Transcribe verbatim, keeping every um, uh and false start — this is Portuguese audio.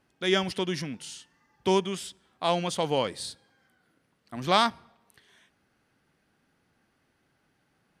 Leiamos todos juntos. Todos a uma só voz. Vamos lá?